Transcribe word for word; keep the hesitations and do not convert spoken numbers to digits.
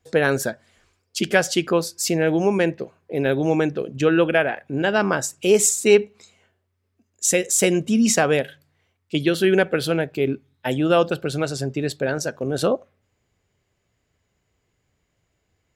esperanza. Chicas, chicos, si en algún momento, en algún momento yo lograra nada más ese se, sentir y saber que yo soy una persona que ayuda a otras personas a sentir esperanza, con eso